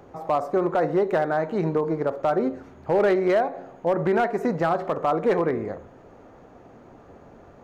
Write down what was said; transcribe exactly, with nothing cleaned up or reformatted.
आसपास के, उनका ये कहना है कि हिंदुओं की गिरफ्तारी हो रही है और बिना किसी जांच पड़ताल के हो रही है।